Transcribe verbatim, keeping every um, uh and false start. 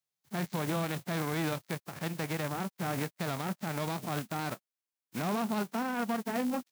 El follón, este ruido, es que esta gente quiere marcha y es que la marcha no va a faltar. No va a faltar porque hay mucha